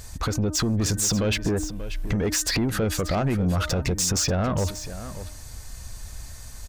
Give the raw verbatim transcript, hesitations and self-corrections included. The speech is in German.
Präsentationen, wie es jetzt zum Beispiel im Extremfall Ferrari gemacht hat letztes Jahr, auf